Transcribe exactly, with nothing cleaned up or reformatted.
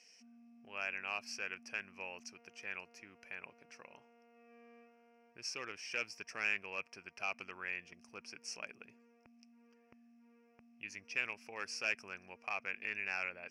We'll add an offset of ten volts with the channel two panel control. This sort of shoves the triangle up to the top of the range and clips it slightly. Using channel four cycling, we'll pop it in and out of that